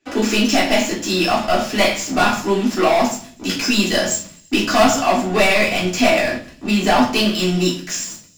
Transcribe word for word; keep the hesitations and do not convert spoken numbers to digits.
proofing capacity of a flat's bathroom floors decreases because of wear and tear, resulting in leaks.